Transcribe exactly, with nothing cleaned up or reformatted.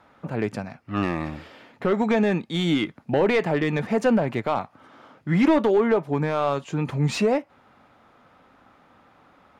달려있잖아요. 음. 결국에는 이 머리에 달려있는 회전 날개가 위로도 올려 보내주는 동시에